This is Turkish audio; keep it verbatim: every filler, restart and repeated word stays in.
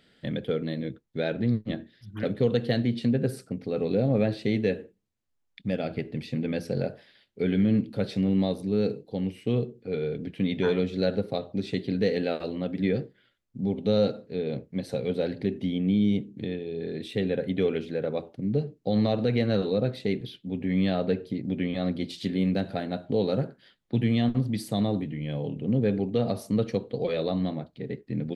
Mehmet örneğini verdin ya. Hı hı. Tabii ki orada kendi içinde de sıkıntılar oluyor ama ben şeyi de merak ettim şimdi mesela. Ölümün kaçınılmazlığı konusu e, bütün ideolojilerde farklı şekilde ele alınabiliyor. Burada e, mesela özellikle dini e, şeylere, ideolojilere baktığımda onlarda genel olarak şeydir. Bu dünyadaki, bu dünyanın geçiciliğinden kaynaklı olarak bu dünyanın bir sanal bir dünya olduğunu ve burada aslında çok da oyalanmamak gerektiğini,